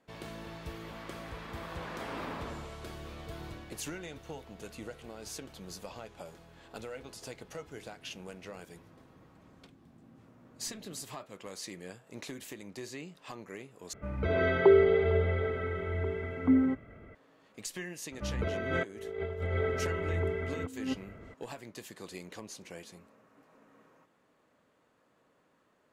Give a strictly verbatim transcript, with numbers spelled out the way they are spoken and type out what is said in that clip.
It's really important that you recognise symptoms of a hypo and are able to take appropriate action when driving. Symptoms of hypoglycemia include feeling dizzy, hungry, or experiencing a change in mood, trembling, blurred vision, or having difficulty in concentrating.